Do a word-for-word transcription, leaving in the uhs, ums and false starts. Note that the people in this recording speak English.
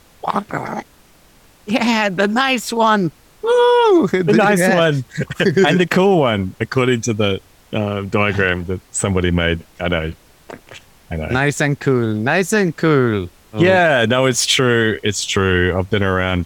Yeah, the nice one. Woo! The, the nice yeah. one. And the cool one, according to the uh, diagram that somebody made. I know. I know. Nice and cool. Nice and cool. Oh. Yeah, no, it's true. It's true. I've been around